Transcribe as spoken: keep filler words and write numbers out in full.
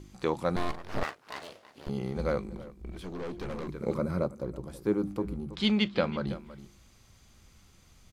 ってお金になんか食料ってなんかお金払ったりとかしてる時に金利ってあんまり